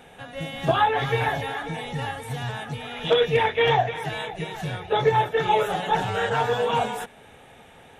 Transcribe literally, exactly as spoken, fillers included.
सुनिए के